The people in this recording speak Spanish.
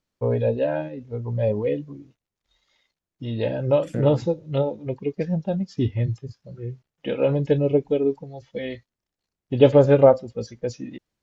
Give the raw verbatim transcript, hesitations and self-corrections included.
puedo ir allá y luego me devuelvo y, y ya no, no, Claro. so- no, no creo que sean tan exigentes. Hombre. Yo realmente no recuerdo cómo fue. Y ya fue hace rato, fue hace casi diez.